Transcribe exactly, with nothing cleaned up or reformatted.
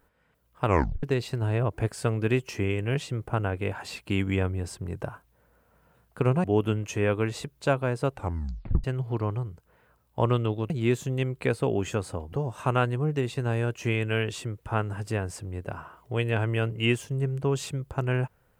하나님을 대신하여 백성들이 죄인을 심판하게 하시기 위함이었습니다. 그러나 모든 죄악을 십자가에서 담으신 후로는 어느 누구도 예수님께서 오셔서도 하나님을 대신하여 죄인을 심판하지 않습니다. 왜냐하면 예수님도 심판을